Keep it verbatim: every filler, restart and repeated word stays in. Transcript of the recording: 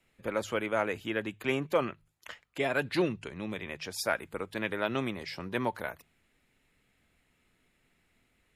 per la sua rivale Hillary Clinton, che ha raggiunto i numeri necessari per ottenere la nomination democratica.